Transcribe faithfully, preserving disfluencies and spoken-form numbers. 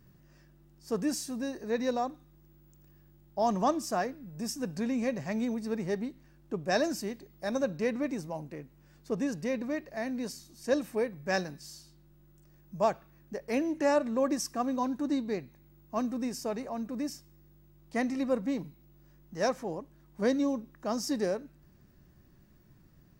So, this is the radial arm. On one side, this is the drilling head hanging, which is very heavy. To balance it, another dead weight is mounted. So, this dead weight and this self weight balance, but the entire load is coming onto the bed, onto this sorry onto this cantilever beam. Therefore, when you consider